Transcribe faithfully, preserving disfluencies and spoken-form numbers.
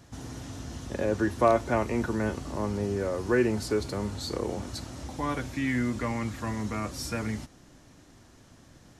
every five pound increment on the uh, rating system, so it's quite a few, going from about seventy